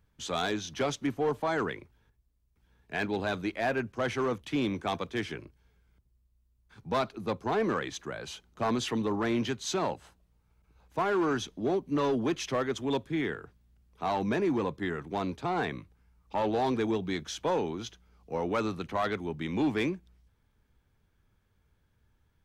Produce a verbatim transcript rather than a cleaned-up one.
size just before firing, and will have the added pressure of team competition. But the primary stress comes from the range itself. Firers won't know which targets will appear, how many will appear at one time, how long they will be exposed, or whether the target will be moving,